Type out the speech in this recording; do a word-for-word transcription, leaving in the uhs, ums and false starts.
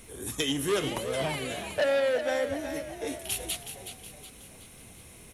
You feel me? Hey, baby.